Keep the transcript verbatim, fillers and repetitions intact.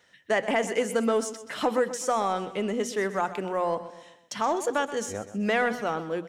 that has is the most covered song in the history of rock and roll. Tell us about this yep. marathon, Luke.